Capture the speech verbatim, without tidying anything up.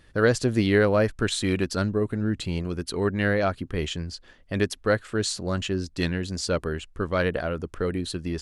The rest of the year, life pursued its unbroken routine with its ordinary occupations, and its breakfasts, lunches, dinners, and suppers provided out of the produce of the